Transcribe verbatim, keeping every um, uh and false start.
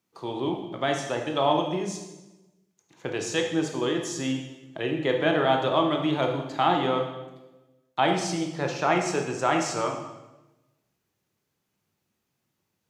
Kulu. Rabbi says, I did all of these for the sickness, I didn't get better. Ad Amr li hahutaya, Isi kashaisa dezaisa.